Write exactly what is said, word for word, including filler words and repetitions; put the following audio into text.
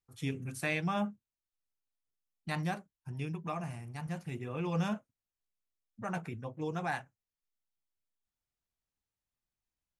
triệu lượt xem á, nhanh nhất, hình như lúc đó là nhanh nhất thế giới luôn á, đó là kỷ lục luôn đó bạn.